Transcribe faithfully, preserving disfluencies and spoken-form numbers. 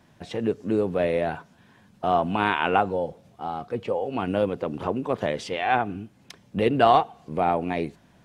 sẽ được đưa về uh, Mar-a-Lago, uh, cái chỗ mà nơi mà tổng thống có thể sẽ đến đó vào ngày